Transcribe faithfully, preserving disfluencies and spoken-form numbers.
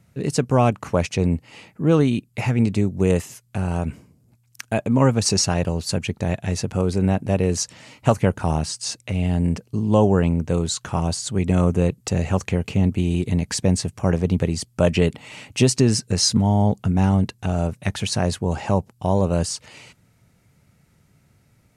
It's a broad question, really having to do with um, a, more of a societal subject, I, I suppose, and that, that is healthcare costs and lowering those costs. We know that uh, healthcare can be an expensive part of anybody's budget, just as a small amount of exercise will help all of us.